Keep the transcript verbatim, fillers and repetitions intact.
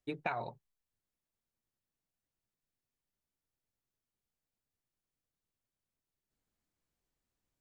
ยุคเก่า